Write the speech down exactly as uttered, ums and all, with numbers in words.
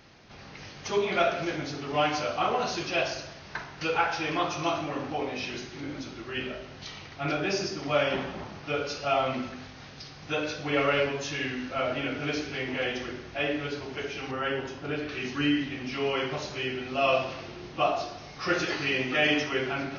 Talking about the commitment of the writer, I want to suggest that actually a much, much more important issue is the commitment of the reader. And that this is the way that, um, that we are able to uh, you know, politically engage with apolitical fiction. We're able to politically read, enjoy, possibly even love, but critically engage with and